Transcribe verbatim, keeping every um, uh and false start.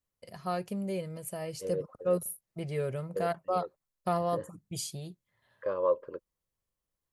E, Hakim değilim. Mesela işte Evet, evet, boroz biliyorum. evet, Galiba evet. kahvaltılık bir şey. Kahvaltılık.